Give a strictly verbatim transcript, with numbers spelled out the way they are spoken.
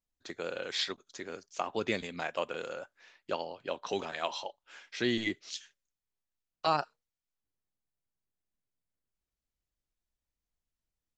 这个食这个杂货店里买到的要要口感要好，所以啊。